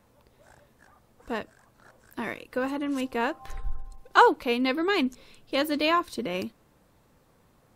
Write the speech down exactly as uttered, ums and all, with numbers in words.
But, alright, go ahead and wake up. Oh, okay, never mind. He has a day off today.